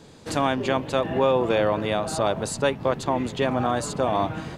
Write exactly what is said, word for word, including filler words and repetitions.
Time jumped up well there on the outside. Mistake by Tom's Gemini Star.